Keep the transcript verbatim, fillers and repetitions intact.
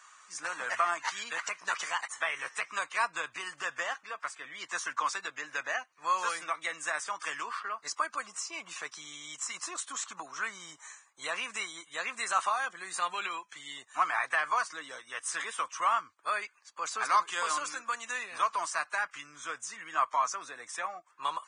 Là, le banquier... Le technocrate. Ben, le technocrate de Bilderberg, là, parce que lui, il était sur le conseil de Bilderberg. Ouais, ça, ouais. C'est une organisation très louche, là. Mais c'est pas un politicien, lui, fait qu'il il tire sur tout ce qui bouge, là. Il, il, arrive des, il arrive des affaires, puis là, il s'en va là, puis... Ouais, mais à Davos, là, il a, il a tiré sur Trump. Oui, c'est pas ça, c'est, pas ça, c'est une bonne idée. Nous hein. autres, on s'attend, puis il nous a dit, lui, l'an passé aux élections... Maman.